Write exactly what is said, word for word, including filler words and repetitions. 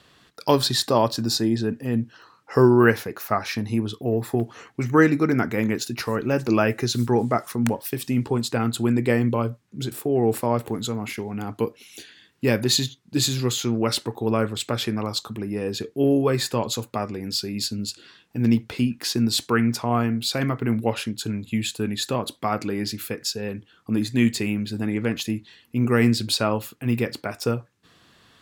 obviously started the season in horrific fashion. He was awful. Was really good in that game against Detroit. Led the Lakers and brought them back from, what, fifteen points down to win the game by, was it four or five points? I'm not sure now. But yeah, this is this is Russell Westbrook all over, especially in the last couple of years. It always starts off badly in seasons, and then he peaks in the springtime. Same happened in Washington and Houston. He starts badly as he fits in on these new teams, and then he eventually ingrains himself and he gets better.